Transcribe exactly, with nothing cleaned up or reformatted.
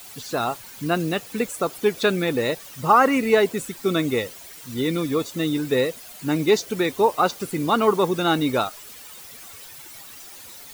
ಇಶಾ, ನನ್ Netflix subscription ಮೇಲೆ ಭಾರಿ ರಿಯಾಯಿತಿ ಸಿಕ್ತು ನಂಗೆ. ಏನೂ ಯೋಚ್ನೆ ಇಲ್ದೆ ನಂಗೆಷ್ಟ್ ಬೇಕೋ ಅಷ್ಟ್ ಸಿನ್ಮಾ ನೋಡ್ಬಹುದು ನಾನೀಗ.